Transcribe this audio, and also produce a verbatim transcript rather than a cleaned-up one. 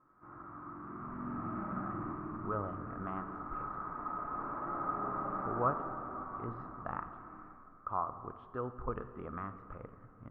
willing emancipator. But what is that cause which still putteth the emancipator in